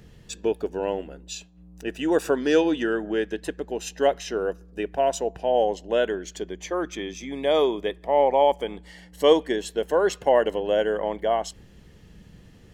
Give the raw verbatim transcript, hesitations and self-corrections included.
book of Romans. If you are familiar with the typical structure of the Apostle Paul's letters to the churches, you know that Paul often focused the first part of a letter on gospel.